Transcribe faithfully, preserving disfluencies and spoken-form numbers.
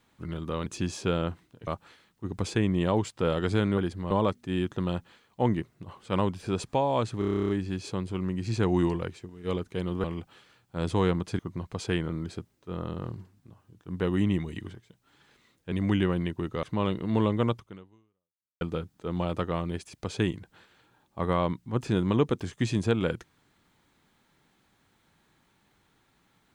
nii-öelda on siis äh, kui ka basseini austaja, aga see on ju välismaa alati, ütleme, ongi, noh, sa naudid seda spaas või, või siis on sul mingi siseujula, eks ju, või oled käinud veel äh, soojamat, sellikult, noh, bassein on lihtsalt äh, noh, ütleme, peaaegu inimõigus, eks ju. Ja nii mullivanni kui ka, ma olen, mul on ka natukene võõrda, et maja taga on Eestis bassein. Aga ma mõtlesin, et ma lõpetaks küsin selle, et